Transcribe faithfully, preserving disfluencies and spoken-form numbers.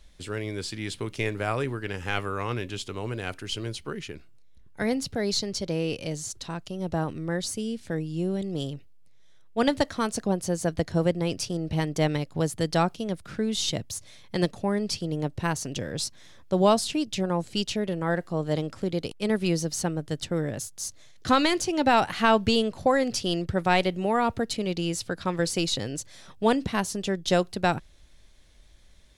is running in the city of Spokane Valley. We're going to have her on in just a moment after some inspiration. Our inspiration today is talking about mercy for you and me. One of the consequences of the covid nineteen pandemic was the docking of cruise ships and the quarantining of passengers. The Wall Street Journal featured an article that included interviews of some of the tourists, commenting about how being quarantined provided more opportunities for conversations. One passenger joked about